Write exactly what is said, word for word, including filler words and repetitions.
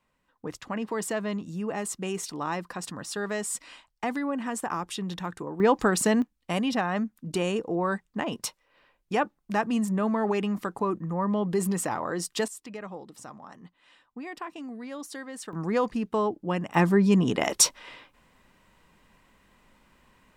With twenty-four seven U S-based live customer service, everyone has the option to talk to a real person anytime, day or night. Yep, that means no more waiting for, quote, normal business hours just to get a hold of someone. We are talking real service from real people whenever you need it.